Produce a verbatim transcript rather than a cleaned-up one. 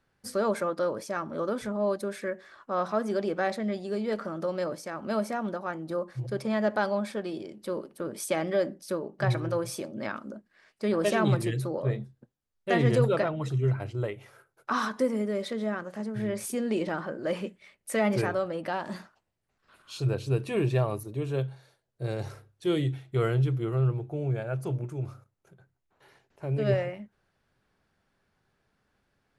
所有时候都有项目，有的时候就是呃好几个礼拜甚至一个月可能都没有项目。没有项目的话，你就就天天在办公室里就就闲着就干什么都嗯，行那样的，就有但是项目去你人，做。对，但但是你人坐在办就感公室就是还是累。啊，对对对，是这样的，他就是嗯，心理上很累，虽然你啥对。都没干。是的，是的，就是这样子，就是，呃，就有有人就比如说什么公务员，他坐不住嘛，他那个，对。